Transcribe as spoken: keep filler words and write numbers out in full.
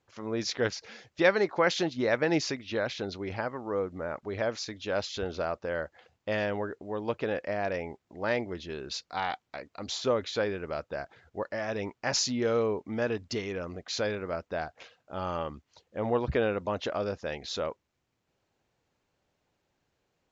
from Lead Scripts. If you have any questions, you have any suggestions, we have a roadmap. We have suggestions out there, and we're we're looking at adding languages. I, I I'm so excited about that. We're adding S E O metadata. I'm excited about that. Um, and we're looking at a bunch of other things. So